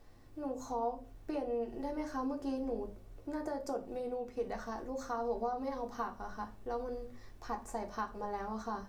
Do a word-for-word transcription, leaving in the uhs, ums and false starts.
หนูขอเปลี่ยนได้ไหมคะเมื่อกี้หนูน่าจะจดเมนูผิดอะค่ะลูกค้าบอกว่าไม่เอาผักอะค่ะแล้วมันผัดใส่ผักมาแล้วอะค่ะ